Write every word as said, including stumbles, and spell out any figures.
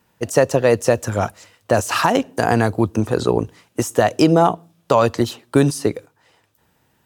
et cetera et cetera. Das Halten einer guten Person ist da immer deutlich günstiger.